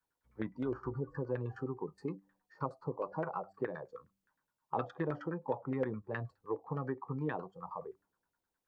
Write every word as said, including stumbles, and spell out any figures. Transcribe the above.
প্রীতি ও শুভেচ্ছা জানিয়ে শুরু করছি স্বাস্থ্য কথার আজকের আয়োজন। আজকের আসরে ককলিয়ার ইমপ্ল্যান্ট রক্ষণাবেক্ষণ নিয়ে আলোচনা হবে।